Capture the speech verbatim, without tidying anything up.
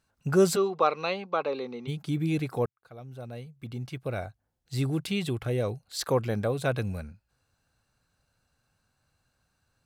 गोजौ बारनाय बादायलायनायनि गिबि रिकर्ड खालामजानाय बिदिन्थिफोरा जिगुथि जौथाइआव स्कटलेन्डआव जादोंमोन।